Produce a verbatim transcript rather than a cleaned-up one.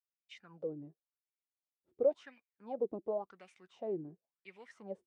в личном доме. Впрочем, небо попало туда случайно и вовсе не